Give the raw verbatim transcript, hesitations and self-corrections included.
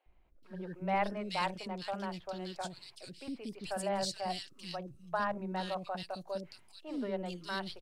mondjuk mernéd bárkinek tanácsolni, hogyha egy picit is a lelke, vagy bármi megakadt, akkor induljon egy másik